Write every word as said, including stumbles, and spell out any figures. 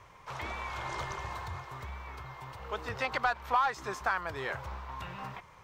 What do you think about flies this time of the year?